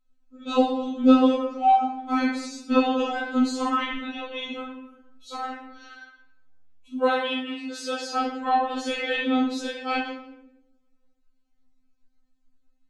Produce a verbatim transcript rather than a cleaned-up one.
Well, well, complex, well, and sorry, no, sorry. To write me to assess how properly say, say,